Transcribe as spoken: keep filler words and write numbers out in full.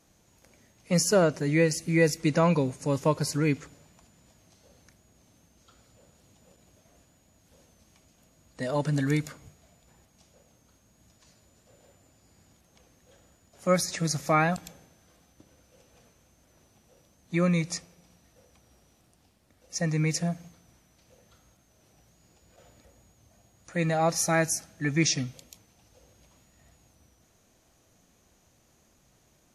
Insert the U S B dongle for focus rip. Then open the rip. First choose File, Unit, Centimeter. Print the outside revision.